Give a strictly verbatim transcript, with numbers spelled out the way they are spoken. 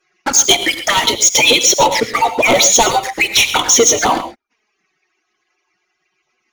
The United States offer rhubarb salad which are seasonal.